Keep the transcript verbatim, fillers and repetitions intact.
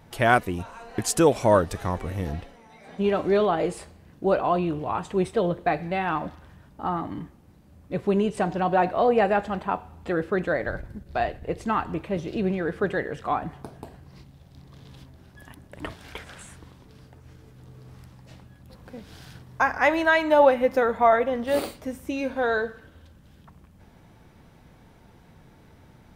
Kathy, it's still hard to comprehend. You don't realize what all you lost. We still look back now. Um, if we need something, I'll be like, oh yeah, that's on top of the refrigerator. But it's not, because even your refrigerator is gone. I don't do this. Okay. I, I mean, I know it hits her hard, and just to see her